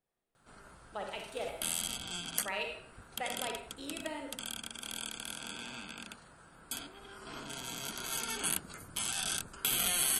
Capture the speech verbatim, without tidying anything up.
Like, I get it, right? But, like, even...